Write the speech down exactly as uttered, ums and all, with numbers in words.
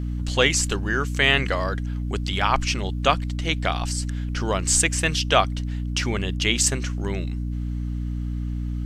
Place the rear fan guard with the optional duct takeoffs to run six inch duct to an adjacent room.